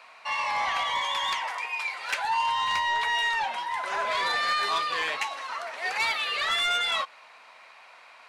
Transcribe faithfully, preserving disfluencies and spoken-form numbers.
โอเค